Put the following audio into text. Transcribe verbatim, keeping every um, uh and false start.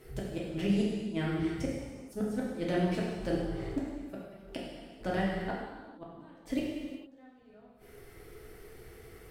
Regeringen till Sverigedemokraterna för tre